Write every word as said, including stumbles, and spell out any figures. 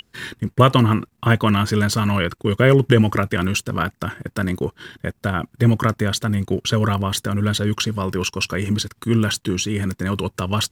Niin Platonhan aikoinaan silleen sanoi, että joka ei ollut demokratian ystävä, että, että, niin kuin, että demokratiasta niin kuin seuraava aste on yleensä yksinvaltius, koska ihmiset kyllästyy siihen, että ne joutuu ottaa